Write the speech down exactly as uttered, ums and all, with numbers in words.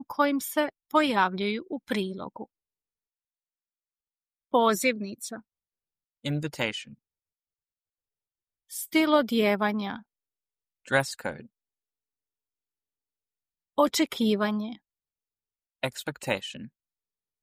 u kojim se pojavljuju u prilogu. Pozivnica. Invitation. Stil odjevanja. Dress code. Očekivanje. Expectation.